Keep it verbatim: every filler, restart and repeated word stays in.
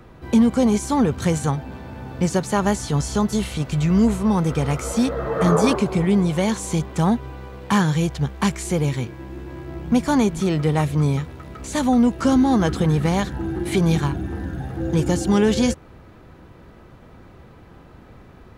Et nous connaissons le présent. Les observations scientifiques du mouvement des galaxies indiquent que l'univers s'étend à un rythme accéléré. Mais qu'en est-il de l'avenir? Savons-nous comment notre univers finira? Les cosmologistes